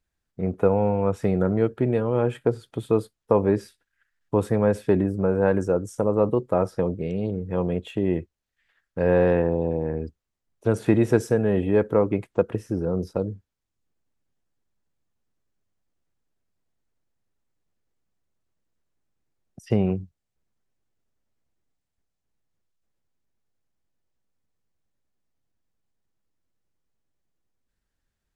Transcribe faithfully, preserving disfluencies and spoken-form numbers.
Então, assim, na minha opinião, eu acho que essas pessoas talvez fossem mais felizes, mais realizadas se elas adotassem alguém, e realmente é, transferisse essa energia para alguém que está precisando, sabe? Sim,